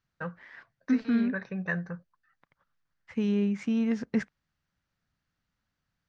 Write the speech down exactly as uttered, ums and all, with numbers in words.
¿no? Sí, Ujú. igual que Encanto. Sí, sí, es, es